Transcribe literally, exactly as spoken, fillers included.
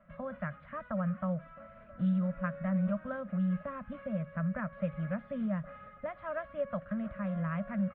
โทษจากชาติตะวันตก อี ยู ผลักดันยกเลิกวีซ่าพิเศษสำหรับเศรษฐีรัสเซียและชาวรัสเซียตกค้างในไทยหลายพัน